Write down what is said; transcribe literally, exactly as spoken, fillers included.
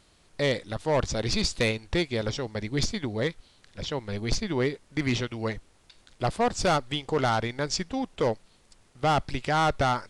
è la forza resistente, che è la somma di questi due, la somma di questi due diviso due. La forza vincolare innanzitutto va applicata